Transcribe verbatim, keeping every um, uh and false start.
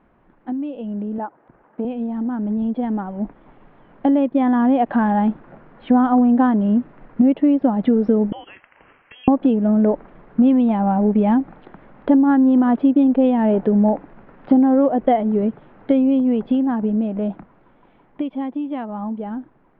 အမေအိမ်လေးလောက်ဘယ်အရာမှမငြိမ်းချမ်းပါဘူးအလေပြန်လာတဲ့အခါတိုင်းရွာအဝင်ကနေနှွေးထွေးစွာကြိုးစိုးမောပြေလုံးလို့မေ့မရပါဘူးဗျာဓမ္မမြေမှာကြီးပြင်းခဲ့ရတဲ့သူမို့ကျွန်တော်တို့အသက်အရွယ်တရွေ့ရွေ့ကြီးလာပြီမဲ့လေတေချာကြည့်ကြပါအောင်ဗျာ